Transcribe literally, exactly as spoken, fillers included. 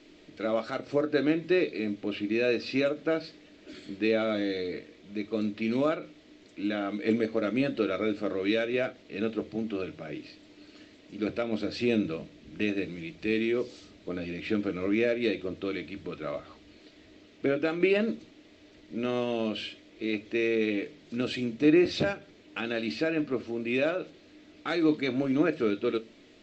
trabajar fuertemente en posibilidades ciertas de, eh, de continuar la, el mejoramiento de la red ferroviaria en otros puntos del país. Y lo estamos haciendo desde el Ministerio, con la Dirección Ferroviaria y con todo el equipo de trabajo. Pero también nos, este, nos interesa analizar en profundidad algo que es muy nuestro de todos los